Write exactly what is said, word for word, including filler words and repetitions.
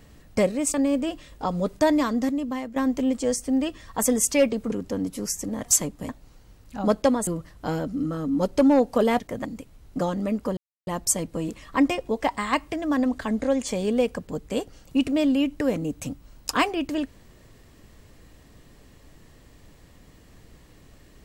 Terrorist అనేది మొత్తాన్ని అందరినీ భయభ్రాంతుల్ని చేస్తుంది. అసలు స్టేట్ ఇప్పుడు జరుగుతుంది చూస్తున్నారు అయిపోయా మొత్తం అసలు మొత్తము కొలాబ్ కదండి, గవర్నమెంట్ కొలాబ్స్ అయిపోయి. అంటే ఒక యాక్ట్ ని మనం కంట్రోల్ చేయలేకపోతే it may lead to anything and it will